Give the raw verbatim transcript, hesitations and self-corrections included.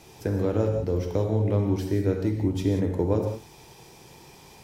Zen gara dauzkagun lan guztietatik gutxieneko bat?